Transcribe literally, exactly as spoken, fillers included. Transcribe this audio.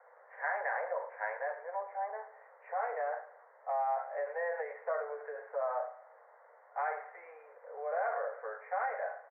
China, I know China. You know China? China, uh, and then they started with this uh, I C whatever for China.